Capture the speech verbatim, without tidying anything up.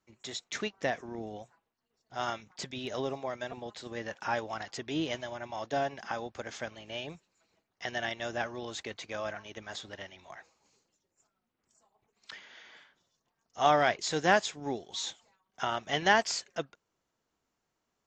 just tweak that rule um, to be a little more amenable to the way that I want it to be. And then when I'm all done, I will put a friendly name. And then I know that rule is good to go. I don't need to mess with it anymore. All right, so that's rules. Um, and that's a,